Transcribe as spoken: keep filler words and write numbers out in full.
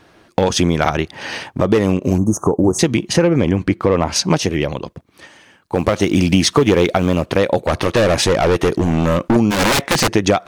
o similari. Va bene un, un disco U S B, sarebbe meglio un piccolo N A S, ma ci arriviamo dopo. Comprate il disco, direi almeno tre o quattro tera. Se avete un, un Mac siete già